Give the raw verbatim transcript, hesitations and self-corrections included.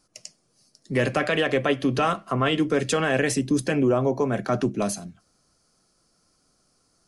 Gertakariak epaituta, hamahiru pertsona erre zituzten Durangoko merkatu plazan.